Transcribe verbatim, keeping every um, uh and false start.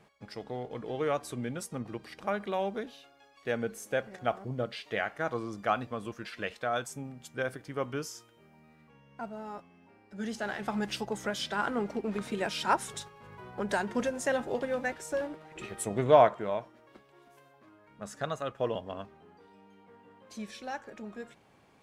Und Schoko und Oreo hat zumindest einen Blubstrahl, glaube ich, der mit Step ja. knapp hundert Stärke hat. Das ist gar nicht mal so viel schlechter als ein sehr effektiver Biss. Aber würde ich dann einfach mit Schoko Fresh starten und gucken, wie viel er schafft? Und dann potenziell auf Oreo wechseln? Hätte ich jetzt so gesagt, ja. Was kann das Alpollo auch machen? Tiefschlag, dunkel.